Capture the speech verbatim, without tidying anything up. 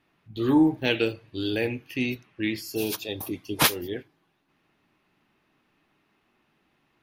Drew had a lengthy research and teaching career.